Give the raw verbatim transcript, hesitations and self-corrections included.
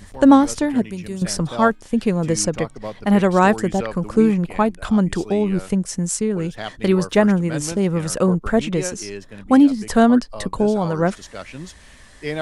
The master had been doing some hard thinking on this subject and had arrived at that conclusion quite common to all who think sincerely, that he was generally the slave of his own prejudices, when he determined to call on the Rev.